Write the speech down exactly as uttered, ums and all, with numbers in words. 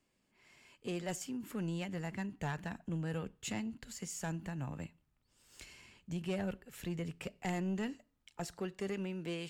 e la sinfonia della cantata numero centosessantanove. Di Georg Friedrich Händel ascolteremo invece